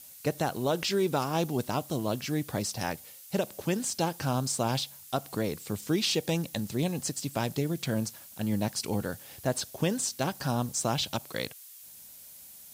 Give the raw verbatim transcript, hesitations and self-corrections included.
Get that luxury vibe without the luxury price tag. Hit up quince.com slash upgrade for free shipping and three sixty-five day returns on your next order. That's quince.com slash upgrade.